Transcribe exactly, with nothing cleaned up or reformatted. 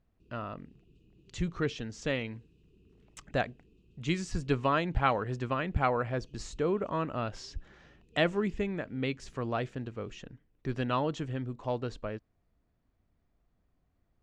um, to Christians saying that Jesus' divine power, his divine power has bestowed on us everything that makes for life and devotion through the knowledge of him who called us by his